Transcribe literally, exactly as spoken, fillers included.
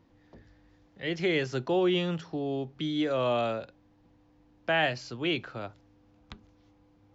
It is going to be a bad week.